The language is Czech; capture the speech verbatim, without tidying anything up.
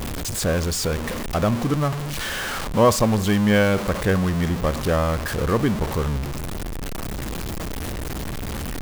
C Z S K Adam Kudrna. No a samozřejmě také můj milý parťák Robin Pokorný.